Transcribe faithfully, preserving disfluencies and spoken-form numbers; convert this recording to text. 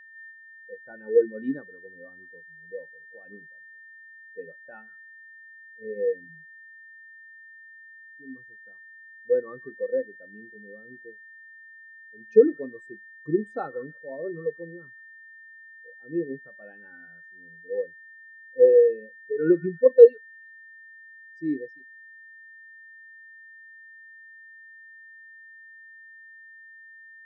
Está Nahuel Molina, pero come banco como loco, no juega nunca, ¿no? Pero está. Eh, ¿Quién más está? Bueno, Ángel Correa, que también come banco. El Cholo, cuando se cruza con un jugador, no lo pone más. A mí no me gusta para nada, señor, pero bueno. Eh, pero lo que importa es... Sí, decís.